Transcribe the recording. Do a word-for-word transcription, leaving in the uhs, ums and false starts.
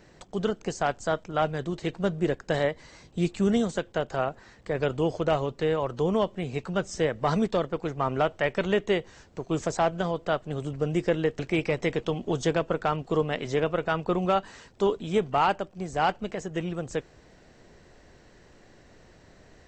कुदरत के साथ साथ लामहदूद हिकमत भी रखता है। ये क्यों नहीं हो सकता था कि अगर दो खुदा होते और दोनों अपनी हिकमत से बाहमी तौर पे कुछ मामला तय कर लेते तो कोई फसाद ना होता, अपनी हुदूदबंदी कर लेते, बल्कि ये कहते कि तुम उस जगह पर काम करो, मैं इस जगह पर काम करूंगा। तो ये बात अपनी जात में कैसे दलील बन सकती?